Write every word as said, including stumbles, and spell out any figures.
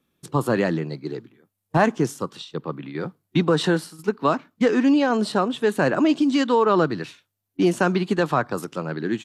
pazar yerlerine girebiliyor. Herkes satış yapabiliyor. Bir başarısızlık var. Ya ürünü yanlış almış vesaire ama ikinciye doğru alabilir. Bir insan bir iki defa kazıklanabilir. Üç